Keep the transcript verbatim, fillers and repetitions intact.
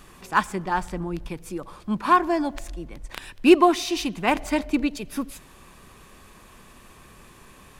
ასე და ასე მოიქეციო, მფარველობს კიდეც. ბიბოს შიშით ვერც ერთი ბიჭი ცუც